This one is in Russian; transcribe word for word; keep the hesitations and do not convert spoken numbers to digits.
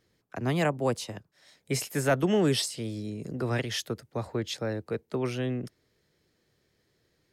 оно не рабочее. Если ты задумываешься и говоришь что-то плохое человеку, это уже